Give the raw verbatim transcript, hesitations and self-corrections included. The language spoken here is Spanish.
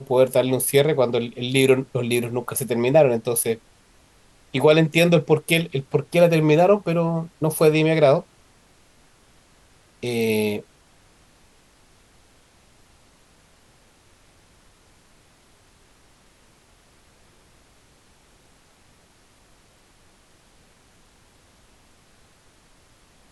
poder darle un cierre cuando el, el libro, los libros nunca se terminaron. Entonces, igual entiendo el por qué, el por qué la terminaron, pero no fue de mi agrado. Eh,